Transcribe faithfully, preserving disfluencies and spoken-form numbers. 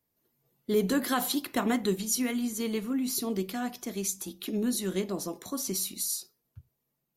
Les deux graphiques permettent de visualiser l'évolution des caractéristiques mesurées dans un processus.